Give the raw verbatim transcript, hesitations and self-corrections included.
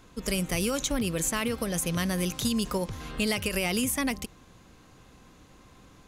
su treinta y ocho aniversario con la Semana del Químico, en la que realizan actividades